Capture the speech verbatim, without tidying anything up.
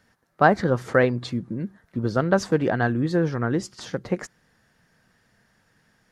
Weitere Frame-Typen, die besonders für die Analyse journalistischer Texte